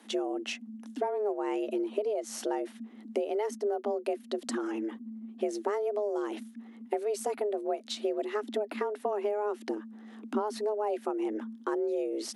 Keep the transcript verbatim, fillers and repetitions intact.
George, throwing away in hideous sloth the inestimable gift of time, his valuable life, every second of which he would have to account for hereafter, passing away from him unused.